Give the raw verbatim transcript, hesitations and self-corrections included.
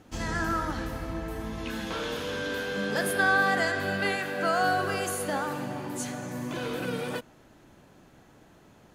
Now, let's not end before we start.